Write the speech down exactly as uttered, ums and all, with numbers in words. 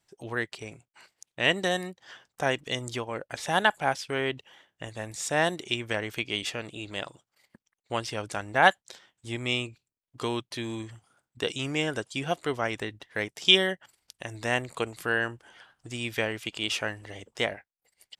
working. And then type in your Asana password and then send a verification email. Once you have done that, you may go to the email that you have provided right here and then confirm the verification right there.